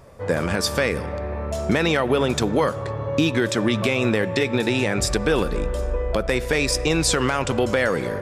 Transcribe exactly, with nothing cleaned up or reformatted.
them has failed. Many are willing to work, eager to regain their dignity and stability, but they face insurmountable barriers.